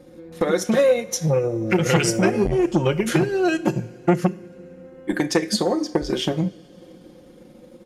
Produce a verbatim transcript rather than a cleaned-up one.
First mate! Uh, First mate! Looking good! You can take Soren's position.